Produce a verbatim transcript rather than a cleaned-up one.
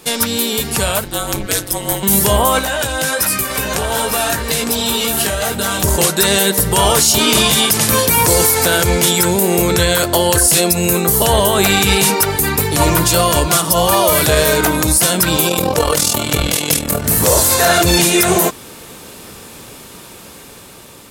نمی کردم به دنبالت، باور نمی کردم خودت باشی. گفتم میون آسمون هایی اینجا محال رو زمین باشی. گفتم میون